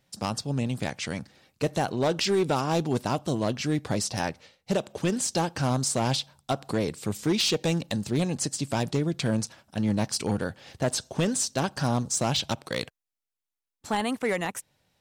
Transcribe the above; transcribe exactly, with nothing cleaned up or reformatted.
Responsible manufacturing. Get that luxury vibe without the luxury price tag. Hit up quince.com slash upgrade for free shipping and three sixty-five day returns on your next order. That's quince.com slash upgrade. Planning for your next...